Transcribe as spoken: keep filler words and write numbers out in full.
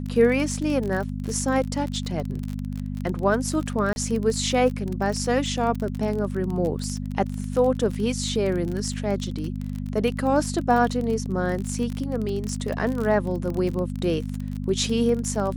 Curiously enough, the sight touched Haddon, and once or twice he was shaken by so sharp a pang of remorse at the thought of his share in this tragedy that he cast about in his mind seeking a means to unravel the web of death which he himself